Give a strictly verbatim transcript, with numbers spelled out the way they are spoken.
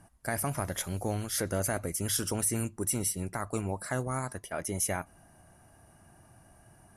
该方法的成功使得在北京市中心不进行大规模开挖的条件下，